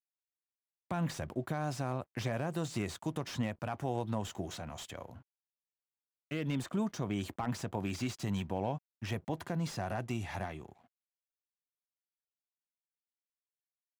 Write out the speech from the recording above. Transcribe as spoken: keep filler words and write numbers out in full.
Panksepp ukázal, že radosť je skutočne prapôvodnou skúsenosťou. Jedným z kľúčových Panksepových zistení bolo, že potkany sa rady hrajú.